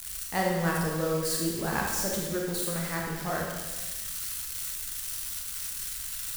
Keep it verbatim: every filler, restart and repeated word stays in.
Adam laughed a low, sweet laugh, such as ripples from a happy heart.